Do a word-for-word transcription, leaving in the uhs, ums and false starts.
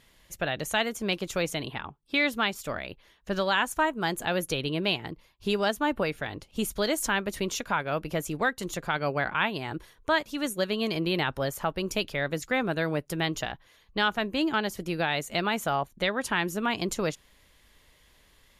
But I decided to make a choice anyhow. Here's my story. For the last five months, I was dating a man. He was my boyfriend. He split his time between Chicago because he worked in Chicago where I am, but he was living in Indianapolis helping take care of his grandmother with dementia. Now, if I'm being honest with you guys and myself, there were times in my intuition